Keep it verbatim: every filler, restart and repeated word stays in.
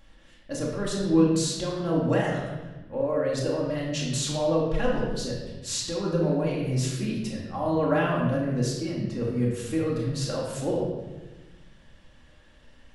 as a person would stone a well, or as though a man should swallow pebbles and stow them away in his feet and all around under the skin till he had filled himself full.